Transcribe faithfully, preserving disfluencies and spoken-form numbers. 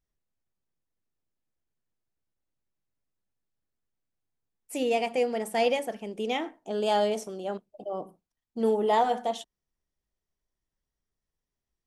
Sí, acá estoy en Buenos Aires, Argentina. El día de hoy es un día un poco nublado, está